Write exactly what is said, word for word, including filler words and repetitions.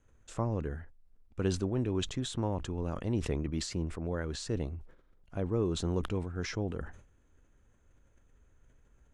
I followed her, but as the window was too small to allow anything to be seen from where I was sitting, I rose and looked over her shoulder.